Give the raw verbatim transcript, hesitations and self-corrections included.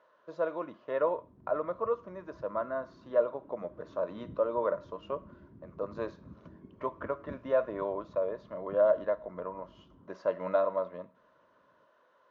Es algo ligero, a lo mejor los fines de semana sí algo como pesadito, algo grasoso. Entonces, yo creo que el día de hoy, ¿sabes? Me voy a ir a comer unos, desayunar más bien,